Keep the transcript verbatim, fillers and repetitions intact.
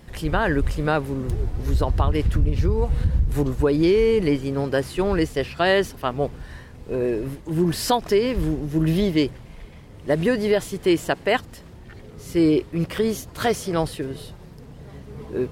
Le climat, le climat vous, vous en parlez tous les jours, vous le voyez, les inondations, les sécheresses, enfin bon, euh, vous le sentez, vous, vous le vivez. La biodiversité et sa perte, c'est une crise très silencieuse. Euh,